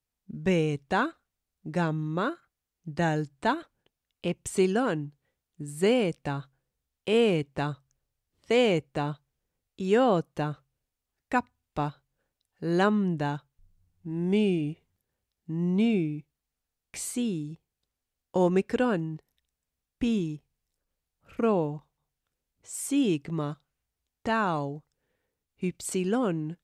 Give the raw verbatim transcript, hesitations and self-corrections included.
בטא, גמא, דלתא, אפסילון, זטא, אתא, תטא, איותא, קפא, למדא, מי, נו, קסי, אומיקרון, פי, רו, סיגמא, טאו, הפסילון,